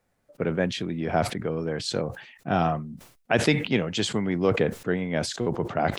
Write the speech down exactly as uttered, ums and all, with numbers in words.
but eventually you have to go there. So um, I think, you know, just when we look at bringing a scope of practice